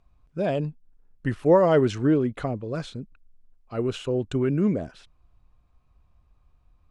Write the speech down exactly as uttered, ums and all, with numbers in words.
Then, before I was really convalescent, I was sold to a new mast.